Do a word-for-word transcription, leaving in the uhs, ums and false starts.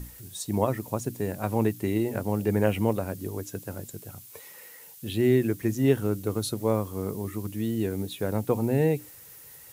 six mois, je crois, c'était avant l'été, avant le déménagement de la radio, et cetera, et cetera. J'ai le plaisir de recevoir aujourd'hui monsieur Alain Tornet.